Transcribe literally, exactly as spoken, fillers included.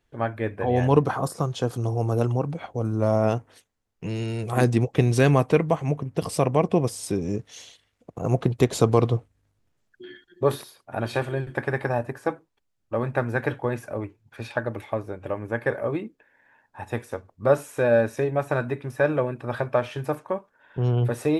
معاك جدا هو يعني. مربح اصلا؟ شايف ان هو مجال مربح ولا مم، عادي ممكن زي ما تربح ممكن تخسر برضه، بس آه، ممكن تكسب برضه؟ بص انا شايف ان انت كده كده هتكسب لو انت مذاكر كويس قوي. مفيش حاجه بالحظ، انت لو مذاكر قوي هتكسب. بس سي مثلا اديك مثال، لو انت دخلت عشرين صفقه، مم.